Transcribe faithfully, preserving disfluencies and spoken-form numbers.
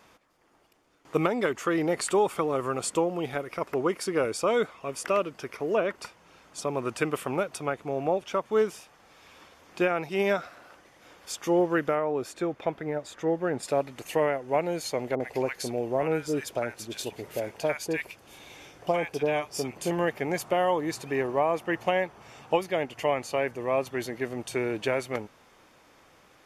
The mango tree next door fell over in a storm we had a couple of weeks ago, so I've started to collect some of the timber from that to make more mulch up with. Down here, strawberry barrel is still pumping out strawberry and started to throw out runners, so I'm going to collect some more runners. These plants are just looking fantastic. Planted out some turmeric in this barrel. It used to be a raspberry plant. I was going to try and save the raspberries and give them to Jasmine.